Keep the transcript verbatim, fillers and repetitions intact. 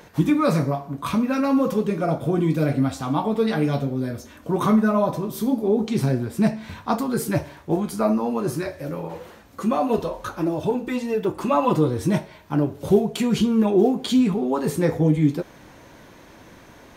見てください、ほら、神棚も当店から購入いただきました。誠にありがとうございます。この神棚はすごく大きいサイズですね。あとですね、お仏壇の方もですね、あの熊本、あのホームページでいうと熊本ですね、あの高級品の大きい方をですね、購入いただきました。